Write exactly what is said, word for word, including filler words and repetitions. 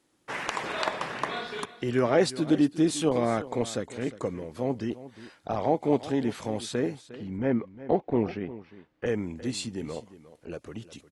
Et le reste de l'été sera consacré, comme en Vendée, à rencontrer les Français qui, même en congé, aiment décidément la politique.